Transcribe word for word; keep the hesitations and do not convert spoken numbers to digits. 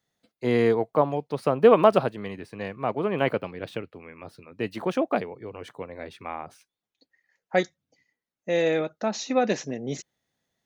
えー、岡本さん。では、まずはじめにですね、まあ、ご存じない方もいらっしゃると思いますので、自己紹介をよろしくお願いします。はい。えー、私はですね、